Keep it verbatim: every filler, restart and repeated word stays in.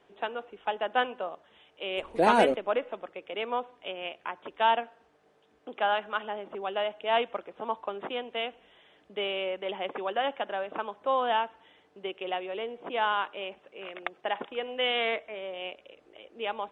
escuchando si falta tanto, eh, justamente claro. por eso, porque queremos eh, achicar cada vez más las desigualdades que hay, porque somos conscientes de, de las desigualdades que atravesamos todas, de que la violencia es, eh, trasciende, eh, digamos,